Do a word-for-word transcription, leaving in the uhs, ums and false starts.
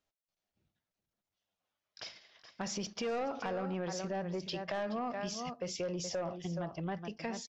Asistió a la Universidad de Chicago y se especializó en matemáticas